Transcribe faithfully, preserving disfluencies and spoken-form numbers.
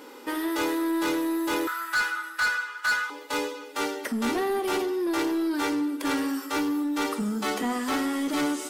Kemarin ulang tahunku tak ada